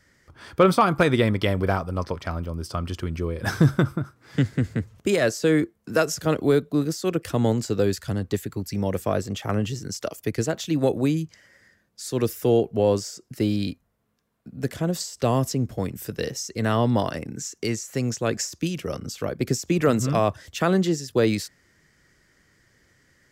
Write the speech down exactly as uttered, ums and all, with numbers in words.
But I'm starting to play the game again without the Nuzlocke challenge on this time, just to enjoy it. But yeah, so that's kind of, we're, we'll sort of come on to those kind of difficulty modifiers and challenges and stuff, because actually what we sort of thought was the the kind of starting point for this in our minds is things like speedruns, right? Because speedruns mm-hmm. are challenges is where you